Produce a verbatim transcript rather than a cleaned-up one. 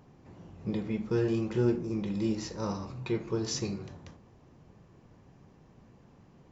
The People included in the list Are Kirpal Singh